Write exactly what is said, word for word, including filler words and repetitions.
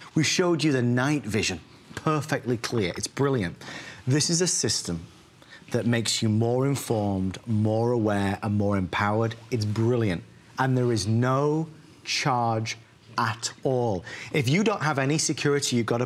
We showed you the night vision, perfectly clear. It's brilliant. This is a system that makes you more informed, more aware, and more empowered. It's brilliant. And there is no charge at all. If you don't have any security, you've got to